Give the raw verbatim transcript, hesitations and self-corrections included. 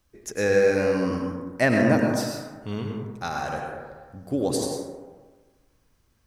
Eh, ämnet mm. är gås.